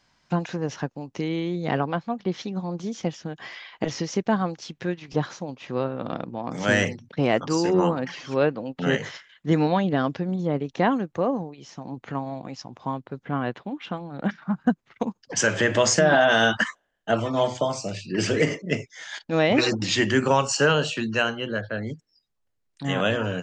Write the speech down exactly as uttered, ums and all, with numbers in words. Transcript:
Plein de choses à se raconter. Alors maintenant que les filles grandissent, elles se elles se séparent un petit peu du garçon, tu vois? Heu, bon, c'est Ouais, une pré-ado, forcément. heu, tu vois? Donc heu, Ouais. des moments, il est un peu mis à l'écart, le pauvre, où il s'en plan il s'en prend un peu plein la tronche, hein, Ça me fait penser à, à mon enfance, hein, je suis désolé. Ouais. J'ai j'ai deux grandes sœurs et je suis le dernier de la famille. Et Ah ouais, ouais. euh,